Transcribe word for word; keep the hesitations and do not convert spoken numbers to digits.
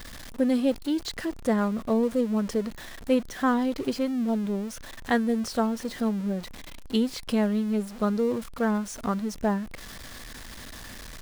When they had each cut down all they wanted, they tied it in bundles, and then started homeward, each carrying his bundle of grass on his back.